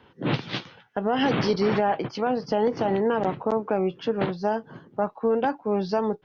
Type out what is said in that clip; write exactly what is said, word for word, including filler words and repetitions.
Abahagira ikibazo cyane cyane ni abakobwa bicuruza bakunda kuza mu tubari.